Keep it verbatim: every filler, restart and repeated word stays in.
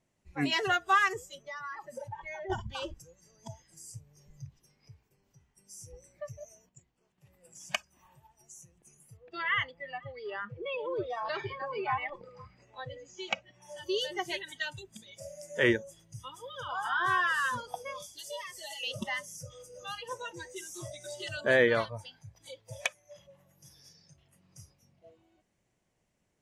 Riesco avanzi, chiamate Tuo ääni kyllä huijaa. Niin huijaa. Tosi tosi huijaa. On niin siis siitä se mitään tuppia. Ei oo. Aaa. No sehän se selittää. Mä olin ihan varma, että siinä on tuppi, kun siinä on tuppi. Ei oo.